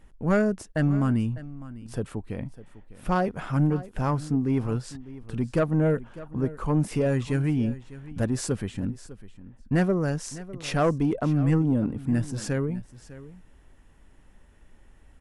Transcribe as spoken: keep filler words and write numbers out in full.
Words and money, said Fouquet. Five hundred thousand livres to the governor of the Conciergerie, that is sufficient. Nevertheless, it shall be a million if necessary.